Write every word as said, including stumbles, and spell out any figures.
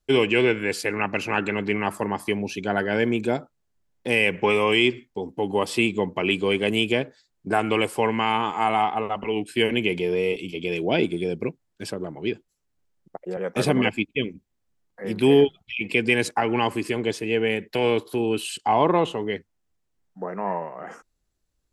Yo desde ser una persona que no tiene una formación musical académica, eh, puedo ir pues, un poco así, con palicos y cañiques, dándole forma a la, a la producción y que quede, y que quede guay, que quede pro. Esa es la movida. Ya, ya está, Esa es mi como afición. ¿Y tú entiendo. qué tienes alguna afición que se lleve todos tus ahorros o qué? Bueno,